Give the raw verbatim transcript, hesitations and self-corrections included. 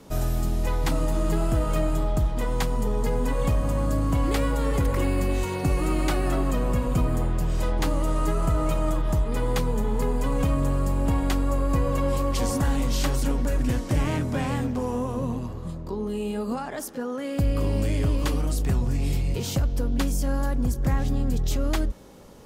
Розпіли, коли його розпіли, і щоб тобі сьогодні справжнім відчути.